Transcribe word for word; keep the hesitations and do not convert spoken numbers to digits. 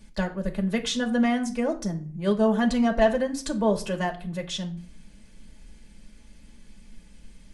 Start with a conviction of the man's guilt, and you'll go hunting up evidence to bolster that conviction.